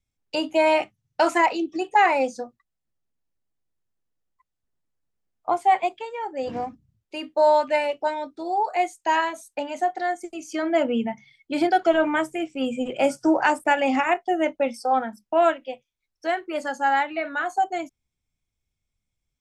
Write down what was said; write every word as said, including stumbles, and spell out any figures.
Y que, o sea, implica eso. O sea, es que yo digo, tipo de cuando tú estás en esa transición de vida, yo siento que lo más difícil es tú hasta alejarte de personas, porque tú empiezas a darle más atención